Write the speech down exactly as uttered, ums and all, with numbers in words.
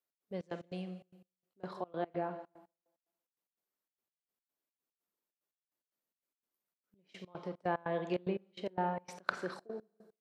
מזמנים בכל רגע לשמוט את ההרגלים של ההסתכסכות